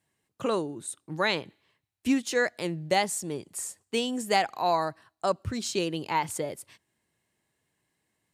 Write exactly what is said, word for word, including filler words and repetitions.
clothes, rent, future investments, things that are appreciating assets.